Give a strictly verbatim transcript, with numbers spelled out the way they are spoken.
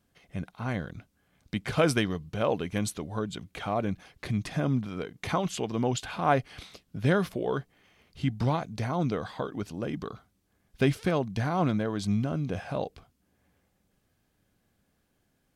and iron, because they rebelled against the words of God and contemned the counsel of the Most High. Therefore he brought down their heart with labor. They fell down, and there was none to help.